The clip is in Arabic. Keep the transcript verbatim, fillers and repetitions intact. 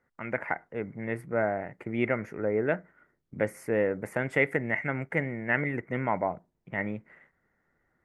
عندك حق بنسبة كبيرة مش قليلة. بس بس انا شايف ان احنا ممكن نعمل الاتنين مع بعض يعني.